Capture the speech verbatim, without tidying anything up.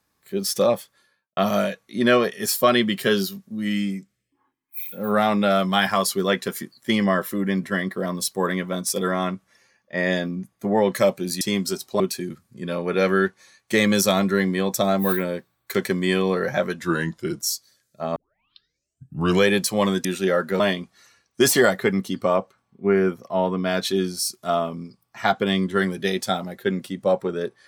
Good stuff. Uh, you know, it's funny because we, around uh, my house, we like to f- theme our food and drink around the sporting events that are on. And the World Cup is teams it's played to, you know, whatever game is on during mealtime, we're going to cook a meal or have a drink that's uh, related to one of the usually our going. This year, I couldn't keep up with all the matches um, happening during the daytime. I couldn't keep up with it.